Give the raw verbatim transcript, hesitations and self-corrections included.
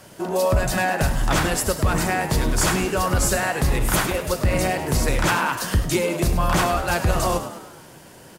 All that matter, I messed up, I had you. Let's meet on a Saturday. Forget what they had to say. I gave you my heart like a oh.